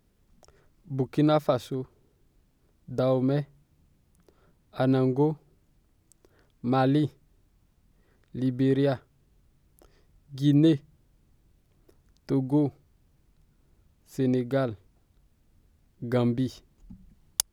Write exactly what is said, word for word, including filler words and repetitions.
Burkina Faso, Dahomey, Anango, Mali, Liberia, Guinée, Togo, Sénégal, Gambie.